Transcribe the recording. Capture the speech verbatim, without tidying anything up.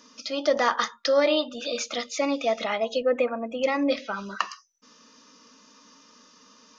costituito da attori di estrazione teatrale che godevano di grande fama.